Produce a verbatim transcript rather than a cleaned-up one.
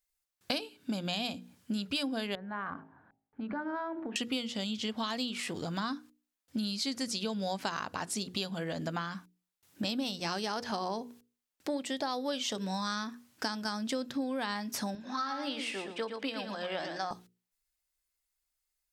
诶，妹妹，你变回人啦！你刚刚不是变成一只花栗鼠了吗？你是自己用魔法把自己变回人的吗？美美摇摇头，不知道为什么啊，刚刚就突然从花栗鼠就变回人了。